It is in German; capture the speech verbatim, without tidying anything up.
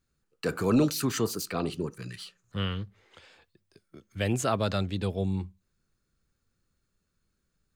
Der Gründungszuschuss ist gar nicht notwendig. Mhm. Wenn es aber dann wiederum